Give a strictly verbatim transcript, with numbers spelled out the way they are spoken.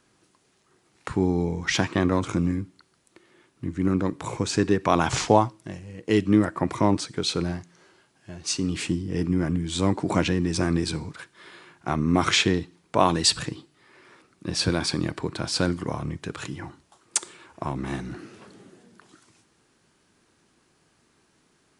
pour chacun d'entre nous. Nous voulons donc procéder par la foi. Aide-nous à comprendre ce que cela signifie. Aide-nous à nous encourager les uns les autres, à marcher par l'Esprit. Et cela, Seigneur, pour ta seule gloire, nous te prions. Amen.